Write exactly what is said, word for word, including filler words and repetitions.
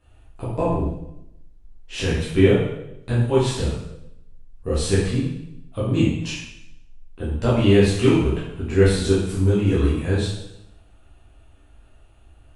a bubble, Shakespeare, an oyster, Rossetti, a midge, and W S Gilbert addresses it familiarly as